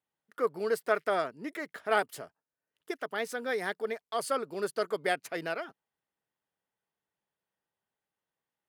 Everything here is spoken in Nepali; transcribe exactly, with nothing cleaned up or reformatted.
को गुणस्तर त निकै खराब छ। के तपाईँसँग यहाँ कुनै असल गुणस्तरको ब्याट छैन र?